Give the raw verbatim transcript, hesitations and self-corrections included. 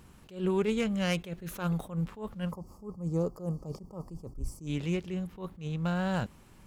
แกรู้ได้ยังไงแกไปฟังคนพวกนั้นเขาพูดมาเยอะเกินไปหรือเปล่าแกอย่าไปซีเรียสเรื่องพวกนี้มาก